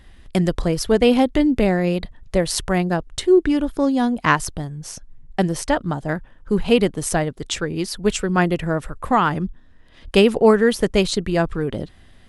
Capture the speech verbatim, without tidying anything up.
In the place where they had been buried, there sprang up two beautiful young aspens, and the stepmother, who hated the sight of the trees, which reminded her of her crime, gave orders that they should be uprooted.